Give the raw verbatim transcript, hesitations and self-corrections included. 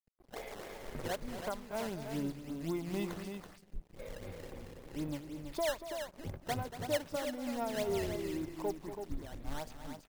Jadi sometimes we meet in church. Can I tell something? I copy and ask